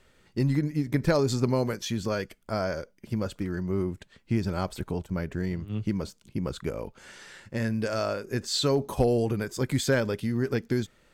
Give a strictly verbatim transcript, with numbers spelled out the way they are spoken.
And you can you can tell this is the moment she's like, uh, he must be removed. He is an obstacle to my dream. Mm-hmm. He must he must go. And uh, it's so cold, and it's like you said, like you re- like there's